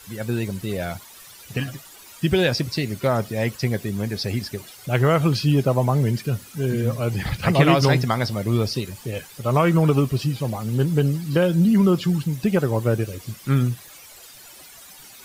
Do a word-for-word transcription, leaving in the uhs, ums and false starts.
Jeg ved ikke, om det er... Det, de billeder, jeg ser på tv, gør, at jeg ikke tænker, at det er nødvendigt at se helt skævt. Jeg kan i hvert fald sige, at der var mange mennesker. Øh, og det, der jeg kender også nogen, rigtig mange, som er ude og se det. Ja, og der er nok ikke nogen, der ved præcis, hvor mange. Men, men ni hundrede tusind, det kan da godt være, det er rigtigt. Mm.